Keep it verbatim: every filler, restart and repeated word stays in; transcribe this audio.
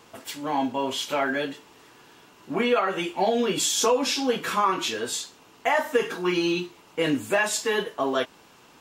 Thrombo started. We are the only socially conscious, ethically invested elect.